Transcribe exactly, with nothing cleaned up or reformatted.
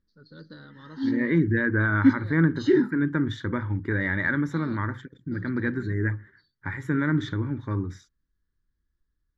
مسلسلات ما اعرفش. هي ايه ده ده حرفيا انت تحس ان انت مش شبههم كده، يعني انا مثلا ما اه اعرفش أعيش في مكان بجد زي ده. هحس ان انا مش شبههم خالص.